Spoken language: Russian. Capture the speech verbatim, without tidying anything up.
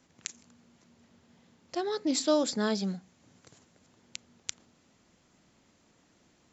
томатный соус на зиму